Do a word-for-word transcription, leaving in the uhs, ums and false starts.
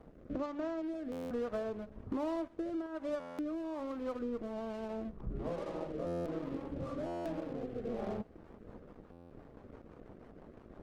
Promène les reines, mon c'est ma version, l'hurluron.